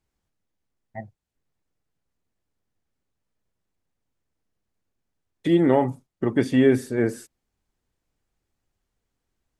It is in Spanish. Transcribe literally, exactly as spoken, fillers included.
Sí, no, creo que sí es, es